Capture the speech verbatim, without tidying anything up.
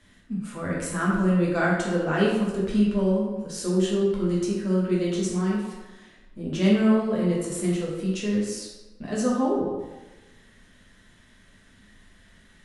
For example, in regard to the life of the people, the social, political, religious life, in general, and its essential features as a whole.